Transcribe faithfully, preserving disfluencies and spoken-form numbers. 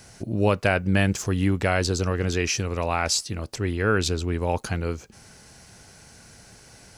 what that meant for you guys as an organization over the last, you know, three years as we've all kind of